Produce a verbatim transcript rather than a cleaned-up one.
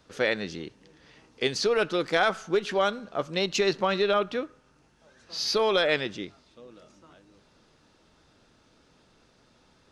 for energy. In Surah Al-Kahf, which one of nature is pointed out to? Solar energy.